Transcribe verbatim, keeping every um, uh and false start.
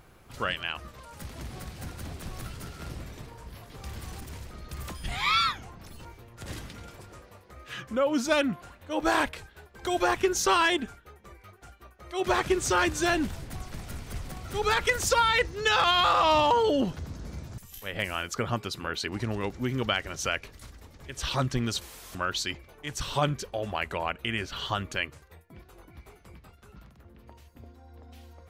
right now. No, Zen! Go back! Go back inside! Go back inside, Zen! Go back inside! No! Wait, hang on. It's gonna hunt this Mercy. We can go. We can go back in a sec. It's hunting this Mercy. It's hunt. Oh my god! It is hunting.